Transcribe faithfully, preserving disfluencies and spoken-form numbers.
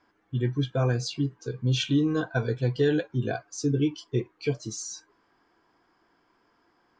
Il épouse par la suite Micheline avec laquelle il a Cédric et Curtis.